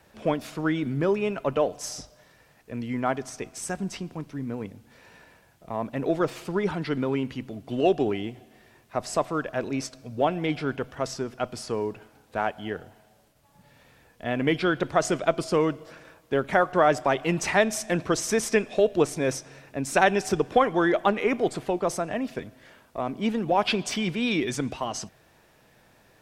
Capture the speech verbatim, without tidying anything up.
point three million adults in the United States, seventeen point three million. Um, and over three hundred million people globally have suffered at least one major depressive episode that year. And a major depressive episode, they're characterized by intense and persistent hopelessness and sadness to the point where you're unable to focus on anything. Um, even watching T V is impossible.